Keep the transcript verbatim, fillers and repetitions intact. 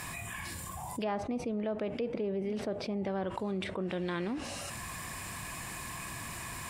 గ్యాస్ని సిమ్లో పెట్టి త్రీ విజిల్స్ వచ్చేంత వరకు ఉంచుకుంటున్నాను.